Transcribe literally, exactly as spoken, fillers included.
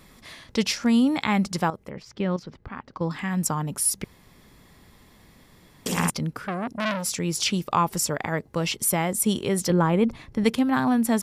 to train and develop their skills with practical hands-on experience. Ministry's Chief Officer Eric Bush says he is delighted that the Cayman Islands has